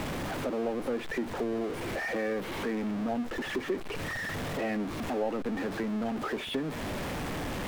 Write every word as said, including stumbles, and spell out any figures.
but a lot of those people have been non-Pacific, and a lot of them have been non-Christian.